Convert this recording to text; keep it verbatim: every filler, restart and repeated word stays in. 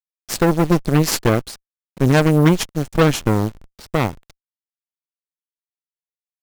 Step over the three steps, and having reached the threshold, stop.